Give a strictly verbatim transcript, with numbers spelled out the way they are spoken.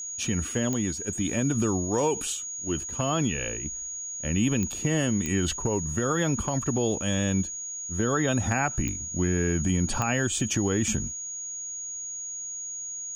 Kardashian family is at the end of their ropes with Kanye, and even Kim is, quote, very uncomfortable and very unhappy with the entire situation.